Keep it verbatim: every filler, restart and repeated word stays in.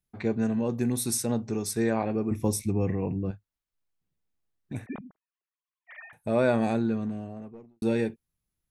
يا ابني انا مقضي نص السنة الدراسية على باب الفصل بره والله. اه يا معلم، انا انا برضه زيك.